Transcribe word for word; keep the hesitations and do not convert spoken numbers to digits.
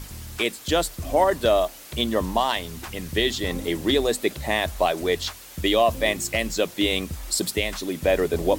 It's just hard to, in your mind, envision a realistic path by which the offense ends up being substantially better than what